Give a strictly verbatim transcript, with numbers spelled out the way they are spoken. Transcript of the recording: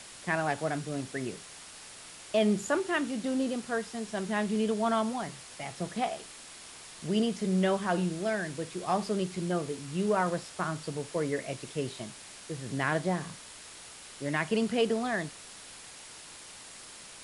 kind of like what I'm doing for you. And sometimes you do need in person. Sometimes you need a one-on-one. That's okay. We need to know how you learn, but you also need to know that you are responsible for your education. This is not a job. You're not getting paid to learn.